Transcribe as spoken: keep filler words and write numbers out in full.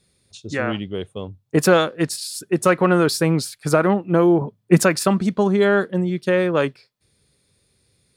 It's just yeah. a really great film. It's a it's it's like one of those things because I don't know. It's like some people here in the U K like